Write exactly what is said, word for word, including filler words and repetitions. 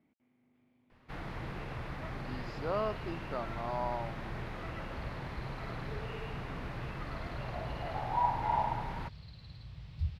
Десятый канал.